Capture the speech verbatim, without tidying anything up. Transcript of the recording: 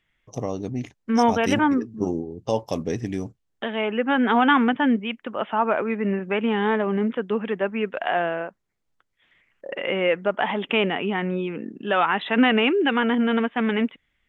فترة جميلة، ما هو ساعتين غالبا بيدوا طاقة لبقية اليوم. غالبا هو انا عامه دي بتبقى صعبه قوي بالنسبه لي، يعني انا لو نمت الظهر ده بيبقى آه، ببقى هلكانه يعني. لو عشان انام ده معناه ان انا مثلا ما نمت